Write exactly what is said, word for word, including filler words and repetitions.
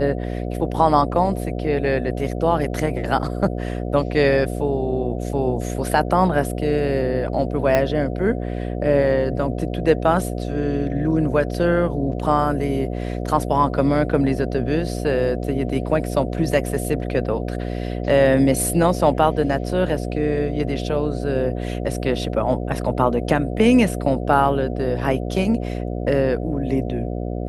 euh, qu'il faut prendre en compte, c'est que le, le territoire est très grand. Donc, il faut, faut, faut s'attendre à ce qu'on peut voyager un peu. Euh, donc, tout dépend si tu veux louer une voiture ou prendre les transports en commun comme les autobus. Euh, il y a des coins qui sont plus accessibles que d'autres. Euh, mais sinon, si on parle de nature, est-ce qu'il y a des choses... Euh, est-ce que, je sais pas, on, est-ce qu'on parle de camping? Est-ce qu'on parle de hiking? Euh, ou les deux?